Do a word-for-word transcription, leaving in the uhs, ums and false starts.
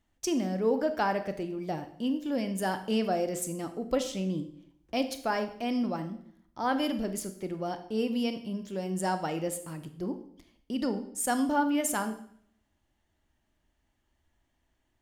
ಹೆಚ್ಚಿನ ರೋಗಕಾರಕತೆಯುಳ್ಳ influenza A ವೈರಸ್ಸಿನ ಉಪಶ್ರೇಣಿ H five N one ಆವಿರ್ಭವಿಸುತ್ತಿರುವ avian influenza virus ಆಗಿದ್ದು, ಇದು ಸಂಭಾವ್ಯ ಸಾಂಕ್ರಾಮಿಕ ರೋಗವಾಗಿದೆ.